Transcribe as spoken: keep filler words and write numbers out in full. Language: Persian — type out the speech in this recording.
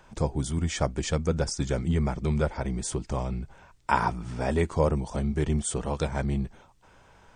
تا حضور شب به شب و دست جمعی مردم در حریم سلطان، اول کار میخوایم بریم سراغ همین